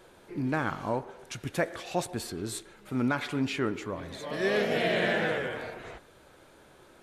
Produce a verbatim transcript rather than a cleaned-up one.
Now, to protect hospices from the national insurance rise. Yeah.